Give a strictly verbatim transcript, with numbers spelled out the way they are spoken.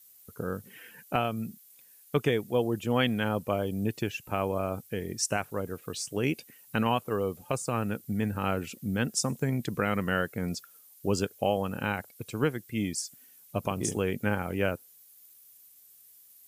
worker. Um, okay, well, we're joined now by Nitish Pahwa, a staff writer for Slate and author of Hasan Minhaj Meant Something to Brown Americans. Was It All an Act? A terrific piece up on Slate now. Yeah.